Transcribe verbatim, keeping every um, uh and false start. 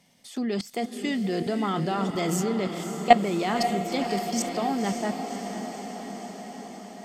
Sous le statut de demandeur d'asile, Kabeya soutient que Fiston n'a pas